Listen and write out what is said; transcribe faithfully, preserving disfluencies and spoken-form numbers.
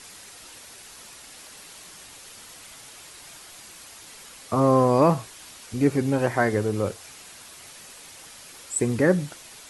اه، جه في دماغي حاجة دلوقتي. سنجاب.